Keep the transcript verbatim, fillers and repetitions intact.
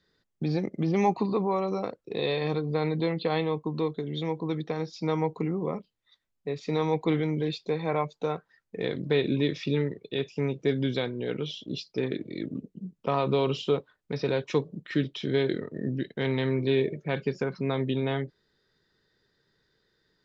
Bizim bizim okulda bu arada e, zannediyorum ki aynı okulda okuyoruz. Bizim okulda bir tane sinema kulübü var. E, sinema kulübünde işte her hafta e, belli film etkinlikleri düzenliyoruz. İşte e, daha doğrusu mesela çok kült ve önemli, herkes tarafından bilinen